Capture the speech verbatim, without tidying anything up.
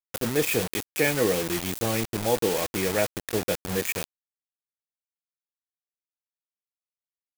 definition is generally designed to model a theoretical definition.